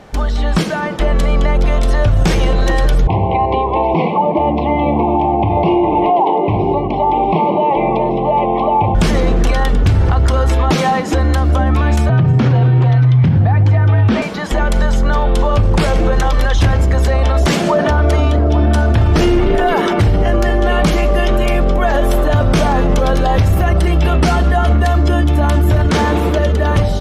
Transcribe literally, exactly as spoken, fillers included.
Push aside any negative feelings. Can't even see what I dream. Sometimes all I hear is that clock ticking. I close my eyes and I find myself slipping. Back tearing pages out this notebook, ripping up the shreds cause they don't see what I mean. Yeah, and then I take a deep breath, step back, relax. I think about all them good times and I said I